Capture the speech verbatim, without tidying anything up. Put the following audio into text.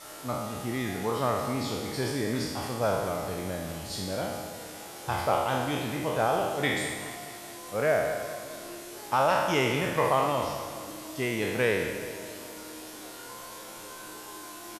να επιχειρήσει, μπορούσα να θυμίσω ότι ξέρεις τι, εμείς αυτό θα ήθελα να περιμένουμε σήμερα. Αυτά. Αν πει οτιδήποτε άλλο, ρίξτε. Ωραία. Αλλά τι έγινε, προφανώς και οι Εβραίοι